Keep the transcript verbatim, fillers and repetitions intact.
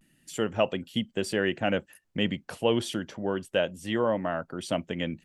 sort of helping keep this area kind of maybe closer towards that zero mark or something. And